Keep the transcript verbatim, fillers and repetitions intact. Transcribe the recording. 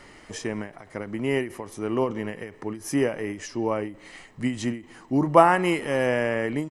Insieme a carabinieri, forze dell'ordine e polizia e i suoi vigili urbani. Eh,